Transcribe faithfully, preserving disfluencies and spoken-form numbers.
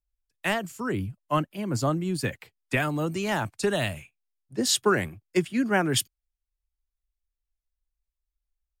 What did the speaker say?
ad-free on Amazon Music. Download the app today. This spring, if you'd rather